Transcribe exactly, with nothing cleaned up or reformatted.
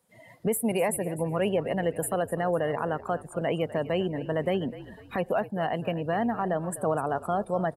باسم رئاسة الجمهورية بأن الاتصال تناول العلاقات الثنائية بين البلدين، حيث أثنى الجانبان على مستوى العلاقات وما